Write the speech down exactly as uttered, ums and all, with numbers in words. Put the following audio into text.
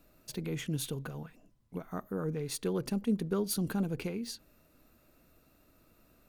investigation is still going? Are, are they still attempting to build some kind of a case?